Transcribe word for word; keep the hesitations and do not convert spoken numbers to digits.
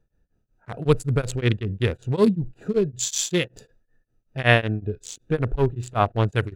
what's the best way to get gifts? Well, you could sit and spin a Pokestop once every